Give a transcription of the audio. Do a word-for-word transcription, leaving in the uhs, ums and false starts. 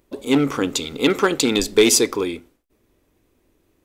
Imprinting. Imprinting is basically